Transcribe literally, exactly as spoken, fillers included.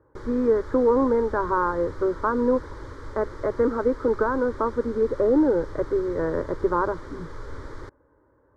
De to unge mænd, der har stået frem nu, at, at dem har vi ikke kunnet gøre noget for, fordi vi ikke anede, at det, at det var der.